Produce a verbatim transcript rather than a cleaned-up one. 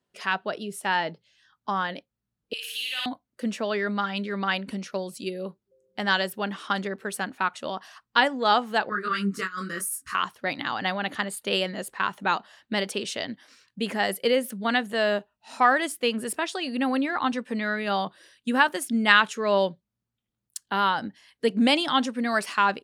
Cap what you said on if you don't control your mind, your mind controls you. And that is one hundred percent factual. I love that we're going down this path right now. And I want to kind of stay in this path about meditation because it is one of the hardest things, especially, you know, when you're entrepreneurial, you have this natural, um, like many entrepreneurs have